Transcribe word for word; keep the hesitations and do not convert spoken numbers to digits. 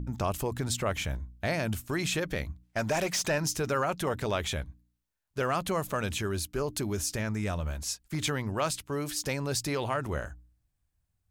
and thoughtful construction, and free shipping. And that extends to their outdoor collection. Their outdoor furniture is built to withstand the elements, featuring rust-proof stainless steel hardware.